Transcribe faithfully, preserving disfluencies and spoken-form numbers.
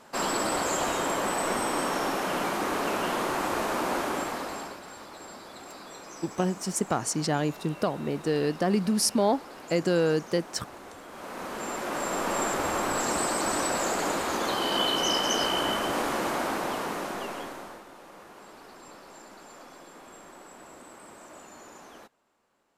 Je ne sais pas si j'arrive tout le temps, mais d'aller doucement et d'être...